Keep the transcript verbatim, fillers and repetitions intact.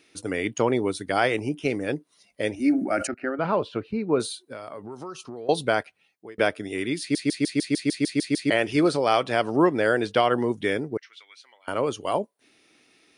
the maid. Tony was the guy, and he came in and he uh, took care of the house. So he was uh, reversed roles back way back in the eighties. He's, he's, he's, he's, he's, he's, he's, he's, and he was allowed to have a room there, and his daughter moved in, which was Alyssa Milano as well.